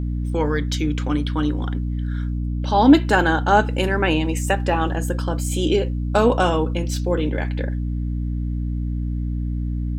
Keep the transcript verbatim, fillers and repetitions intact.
forward to twenty twenty-one. Paul McDonough of Inter Miami stepped down as the club's C O O and sporting director.